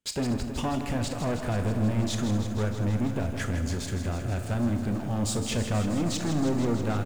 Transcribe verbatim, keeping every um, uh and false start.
Staying with the podcast archive at mainstream with brett maybe dot transistor dot f m. You can also check out mainstream radio dot